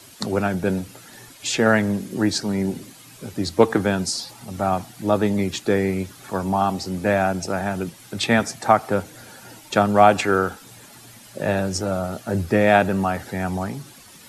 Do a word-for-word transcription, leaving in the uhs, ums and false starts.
when I've been sharing recently at these book events about loving each day for moms and dads, I had a, a chance to talk to John Roger as a, a dad in my family.